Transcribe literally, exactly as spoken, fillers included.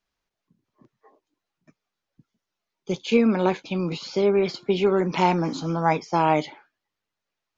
The tumour left him with serious visual impairments on the right side.